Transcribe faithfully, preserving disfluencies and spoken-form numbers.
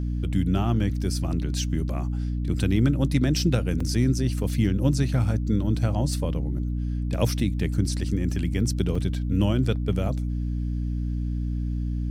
Dynamik des Wandels spürbar. Die Unternehmen und die Menschen darin sehen sich vor vielen Unsicherheiten und Herausforderungen. Der Aufstieg der künstlichen Intelligenz bedeutet neuen Wettbewerb,